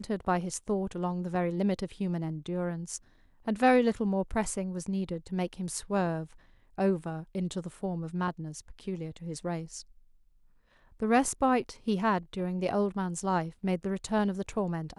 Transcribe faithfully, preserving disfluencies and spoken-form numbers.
by his thought along the very limit of human endurance, and very little more pressing was needed to make him swerve over into the form of madness peculiar to his race. The respite he had during the old man's life made the return of the torment